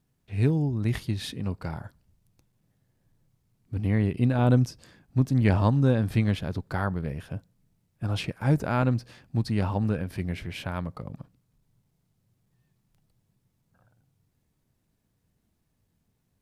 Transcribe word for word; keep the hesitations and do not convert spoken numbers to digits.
heel lichtjes in elkaar. Wanneer je inademt, moeten je handen en vingers uit elkaar bewegen. En als je uitademt, moeten je handen en vingers weer samenkomen.